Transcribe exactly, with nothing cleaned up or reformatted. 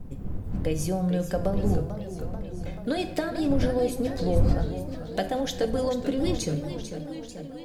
казенную кабалу. Но и там ему жилось неплохо, потому что был он привычен